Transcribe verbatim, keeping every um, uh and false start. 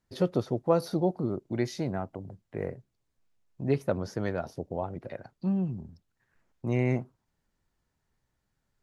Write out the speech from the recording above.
ちょっとそこはすごく嬉しいなと思って、できた娘だ、そこは、みたいな。うん。ね